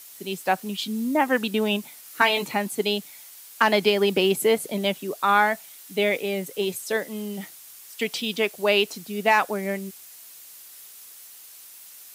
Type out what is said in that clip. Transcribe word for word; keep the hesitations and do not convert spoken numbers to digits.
stuff, and you should never be doing high intensity on a daily basis. And if you are, there is a certain strategic way to do that where you're